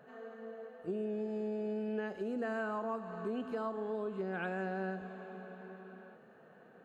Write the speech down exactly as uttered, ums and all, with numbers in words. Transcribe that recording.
إن إلى ربك الرجعى